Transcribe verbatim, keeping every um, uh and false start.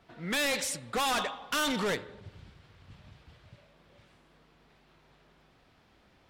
makes God angry.